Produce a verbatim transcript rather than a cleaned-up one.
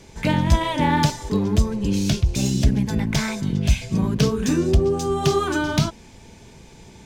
空っぽにして夢の中に戻る